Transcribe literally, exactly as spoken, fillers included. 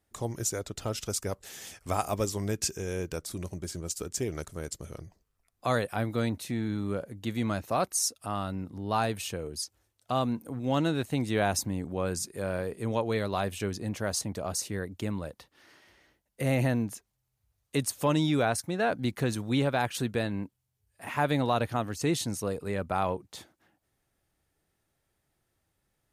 gekommen ist, er hat total Stress gehabt, war aber so nett, äh, dazu noch ein bisschen was zu erzählen. Da können wir jetzt mal hören. All right, I'm going to give you my thoughts on live shows. Um, one of the things you asked me was, uh, in what way are live shows interesting to us here at Gimlet? And it's funny you ask me that because we have actually been having a lot of conversations lately about